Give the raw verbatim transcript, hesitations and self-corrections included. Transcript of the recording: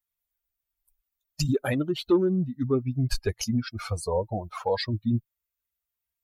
Die Einrichtungen, die überwiegend der klinischen Versorgung und Forschung dienten,